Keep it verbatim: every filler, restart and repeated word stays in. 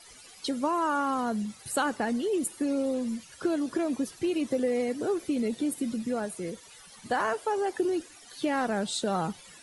ceva satanist, că lucrăm cu spiritele, în fine, chestii dubioase. Dar faza că nu e chiar așa.